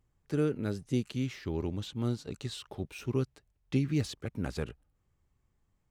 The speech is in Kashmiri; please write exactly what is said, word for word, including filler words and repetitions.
ترٛٲو نزدیٖکی شو رومس منز ٲکس خوبصورت ٹی وی یس پٮ۪ٹھ نظر۔